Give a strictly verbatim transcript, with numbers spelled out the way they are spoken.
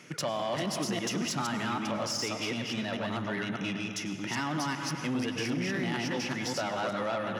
Pence was a two-time Utah state champion at one hundred eighty-two pounds. It was a junior national freestyle out